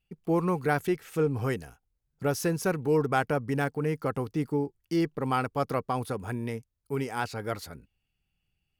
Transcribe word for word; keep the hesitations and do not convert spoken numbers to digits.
Pornographic film होइन र sensor बोर्डबाट बिना कुनै कटौतीको ए प्रमाणपत्र पाउँछ भन्ने उनी आशा गर्छन्।